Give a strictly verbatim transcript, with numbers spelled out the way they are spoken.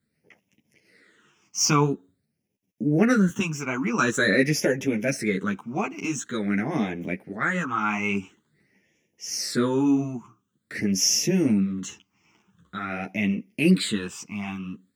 So one of the things that I realized, I, I just started to investigate, like, what is going on? Like, why am I so consumed uh, and anxious and